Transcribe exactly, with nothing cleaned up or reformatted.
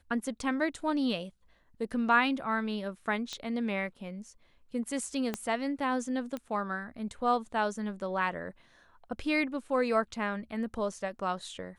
On September twenty-eighth, the combined army of French and Americans, consisting of seven thousand of the former and twelve thousand of the latter, appeared before Yorktown and the post at Gloucester.